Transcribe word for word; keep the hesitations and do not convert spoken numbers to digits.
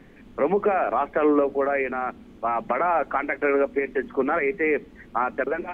ప్రముఖ రాష్ట్రాలలో కూడా ఈయన బడా కాంట్రాక్టర్ గా పేరు తెచ్చుకున్నారు. అయితే తెలంగాణ